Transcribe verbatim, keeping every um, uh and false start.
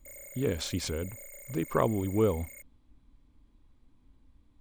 "Yes," he said, "they probably will."